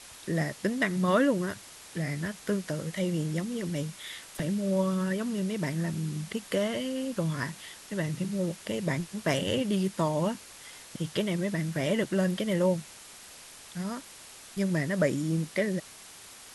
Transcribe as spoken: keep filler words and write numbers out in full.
là tính năng mới luôn á, là nó tương tự, thay vì giống như bạn phải mua, giống như mấy bạn làm thiết kế đồ họa, mấy bạn phải mua một cái bản vẽ digital á, thì cái này mấy bạn vẽ được lên cái này luôn đó. Nhưng mà nó bị cái